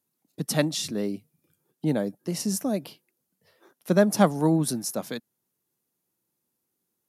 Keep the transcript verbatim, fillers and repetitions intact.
potentially, you know, this is like, for them to have rules and stuff, it